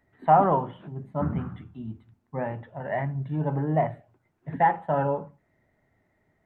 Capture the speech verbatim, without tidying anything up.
Sorrows with something to eat, bread, or endurable less. A fat sorrow